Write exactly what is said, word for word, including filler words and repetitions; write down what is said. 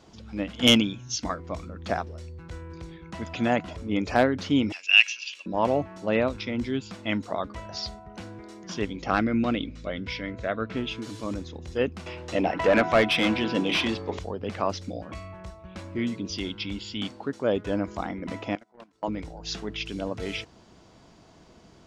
on any smartphone or tablet. With Connect, the entire team has access to the model, layout changes, and progress, saving time and money by ensuring fabrication components will fit and identify changes and issues before they cost more. Here you can see a G C quickly identifying the mechanical and plumbing or switched in elevation